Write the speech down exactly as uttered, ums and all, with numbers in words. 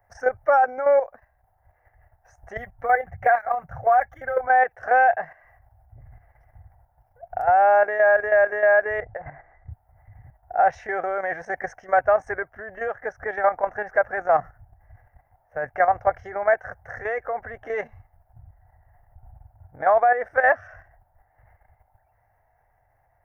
ce panneau Steve Point quarante-trois kilomètres. Allez, allez, allez, allez. Ah, je suis heureux, mais je sais que ce qui m'attend, c'est le plus dur que ce que j'ai rencontré jusqu'à présent. Ça va être quarante-trois kilomètres, très compliqué. Mais on va les faire.